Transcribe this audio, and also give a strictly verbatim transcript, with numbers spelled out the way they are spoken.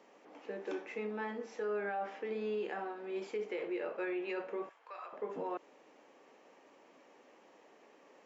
two to three months. So roughly, um, it says that we are already approved, got approved on